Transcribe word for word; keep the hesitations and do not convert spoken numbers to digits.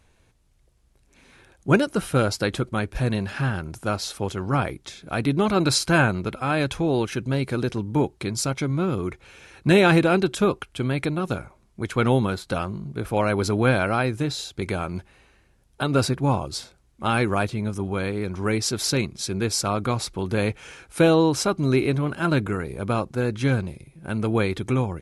When at the first I took my pen in hand thus for to write, I did not understand that I at all should make a little book in such a mode. Nay, I had undertook to make another, which when almost done, before I was aware, I this begun. And thus it was. I, writing of the way and race of saints in this our gospel day, fell suddenly into an allegory about their journey and the way to glory.